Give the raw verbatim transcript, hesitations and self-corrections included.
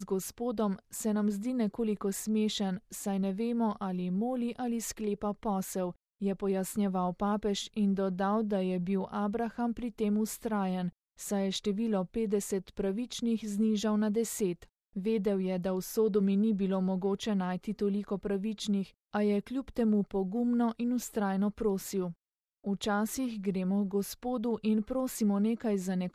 z Gospodom se nam zdi nekoliko smešen, saj ne vemo, ali moli ali sklepa posel, je pojasnjeval papež in dodal, da je bil Abraham pri tem vztrajen, saj je število petdeset pravičnih znižal na deset. Vedel je, da v Sodomi ni bilo mogoče najti toliko pravičnih, a je kljub temu pogumno in vztrajno prosil. Včasih gremo Gospodu in prosimo nekaj za nekoga,